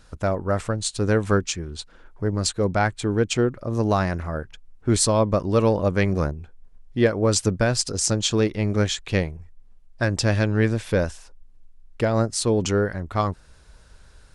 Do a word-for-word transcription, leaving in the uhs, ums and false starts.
Without reference to their virtues, we must go back to Richard of the Lionheart, who saw but little of England, yet was the best essentially English king, and to Henry the Fifth, gallant soldier and conqueror.